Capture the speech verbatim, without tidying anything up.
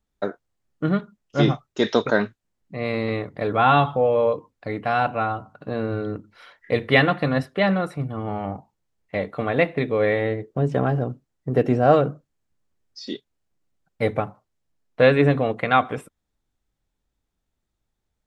Ujú, ¿Qué, ajá. qué tocan? Eh, el bajo, la guitarra, el, el piano que no es piano, sino eh, como eléctrico, eh, ¿cómo se llama eso? Sintetizador. Sí. Epa. Entonces dicen como que no, pues